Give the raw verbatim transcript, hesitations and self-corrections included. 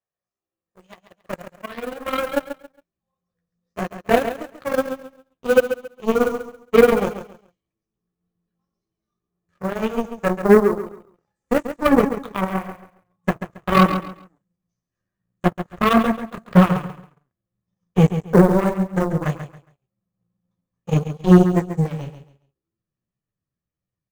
We have the primary, the vertical, it is building. Praise the Lord. This one is called the promise. The promise of God is on the way. In Jesus' name.